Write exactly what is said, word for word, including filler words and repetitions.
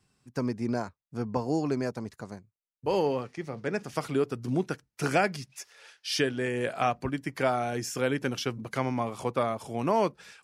את המדינה, וברור למי אתה מתכוון. בוא, עקיבא, בנט הפך להיות הדמות הטרגית של הפוליטיקה הישראלית, אני חושב, בכמה מערכות האחרונות,